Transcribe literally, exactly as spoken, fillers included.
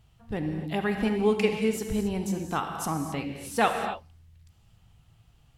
and everything. We'll get his opinions and thoughts on things. So,